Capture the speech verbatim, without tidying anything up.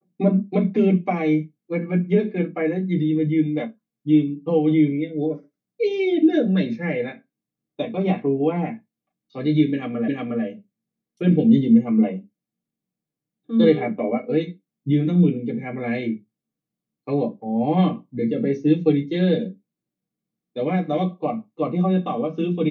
มันมันเกินไปมันมันเยอะเกินไปแล้วอยู่ดีมายืมแบบยืมโทรยืมเงี้ยโหแบบเอ๊ะเรื่องไม่ใช่ละแต่ก็อยากรู้ว่าเขาจะยืมไปทำอะไรเพื่อนผมจะยืมไปทำอะไรอืก็เลยถามต่อมว่าเอ้ยยืมตั้งหมื่นหนึ่งจะไปทำอะไรเขาบอกอ๋อเดี๋ยวจะไปซื้อเฟอร์นิเจอร์แต่ว่าแต่ว่าก่อนก่อนที่เขาจะตอบว่าซื้อเฟอร์นิ